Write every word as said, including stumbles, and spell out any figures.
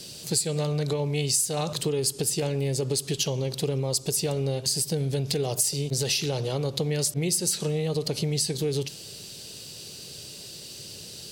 profesjonalnego miejsca, które jest specjalnie zabezpieczone, które ma specjalny system wentylacji, zasilania. Natomiast miejsce schronienia to takie miejsce, które jest